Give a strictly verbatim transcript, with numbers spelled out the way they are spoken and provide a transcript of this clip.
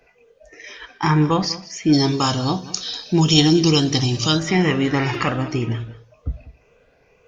Ambos, sin embargo, murieron durante la infancia debido a la escarlatina.